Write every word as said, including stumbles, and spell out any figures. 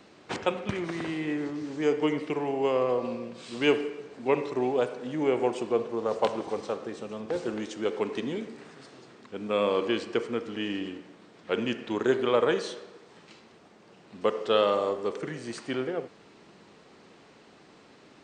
Currently, we we are going through. Um, we have gone through. You have also gone through the public consultation on that, which we are continuing. And uh, there is definitely a need to regularize, but uh, the freeze is still there.